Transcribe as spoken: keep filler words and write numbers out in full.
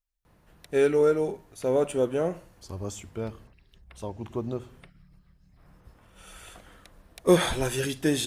Hello, hello, ça va, tu vas bien? Ça va super. C'est un coup de code neuf. Oh, la vérité,